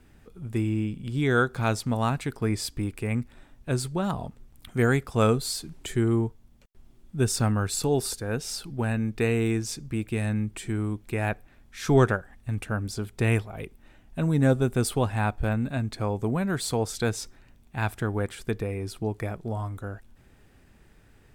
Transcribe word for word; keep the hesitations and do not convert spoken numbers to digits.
the year, cosmologically speaking, as well. Very close to the summer solstice, when days begin to get shorter in terms of daylight. And we know that this will happen until the winter solstice, after which the days will get longer.